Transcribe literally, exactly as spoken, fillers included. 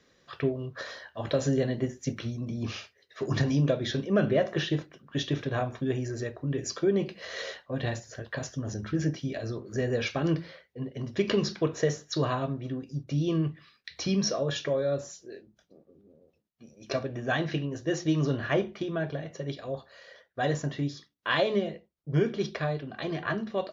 Achtung, auch das ist ja eine Disziplin, die für Unternehmen, glaube ich, schon immer einen Wert gestiftet, gestiftet haben. Früher hieß es ja, Kunde ist König. Heute heißt es halt Customer Centricity. Also sehr, sehr spannend, einen Entwicklungsprozess zu haben, wie du Ideen, Teams aussteuerst. Ich glaube, Design Thinking ist deswegen so ein Hype-Thema gleichzeitig auch, weil es natürlich eine Möglichkeit und eine Antwort